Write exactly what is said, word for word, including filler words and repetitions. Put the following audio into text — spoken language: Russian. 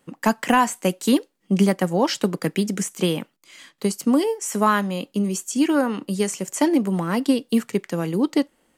как раз-таки для того, чтобы копить быстрее. То есть мы с вами инвестируем, если в ценные бумаги и в криптовалюты,